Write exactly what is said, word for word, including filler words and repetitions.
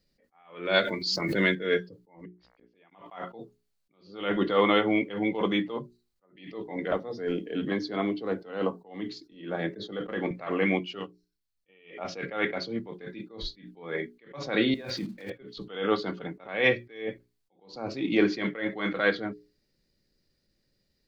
habla constantemente de estos cómics, que se llama Paco. No sé si lo has escuchado una vez, un, es un gordito, calvito, con gafas. Él, él menciona mucho la historia de los cómics y la gente suele preguntarle mucho eh, acerca de casos hipotéticos, tipo de qué pasaría si este superhéroe se enfrentara a este, o cosas así, y él siempre encuentra eso en